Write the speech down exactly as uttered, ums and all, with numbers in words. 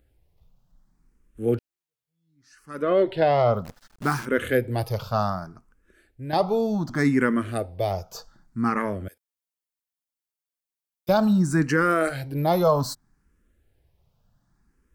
و فدا کرد بهر خدمت خلق، نبود غیر محبت مرام. دمی ز جهد نیاسود